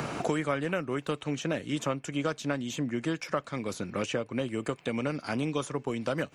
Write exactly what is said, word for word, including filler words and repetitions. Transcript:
고위 관리는 로이터 통신에 이 전투기가 지난 이십육일 추락한 것은 러시아군의 요격 때문은 아닌 것으로 보인다며